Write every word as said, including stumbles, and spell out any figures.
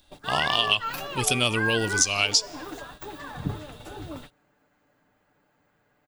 Ah, with another roll of his eyes.